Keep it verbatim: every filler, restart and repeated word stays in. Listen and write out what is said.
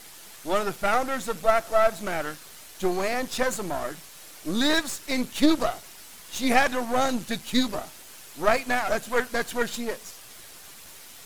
one of the founders of Black Lives Matter, Joanne Chesimard, lives in Cuba. She had to run to Cuba right now. That's where, that's where she is.